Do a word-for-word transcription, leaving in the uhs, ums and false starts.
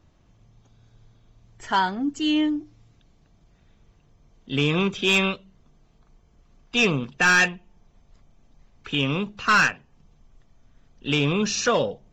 曾经，聆听，订单，评判，零售。